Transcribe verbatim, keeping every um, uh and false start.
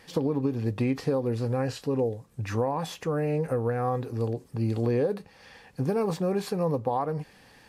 Just a little bit of the detail. There's a nice little drawstring around the, the lid. And then I was noticing on the bottom,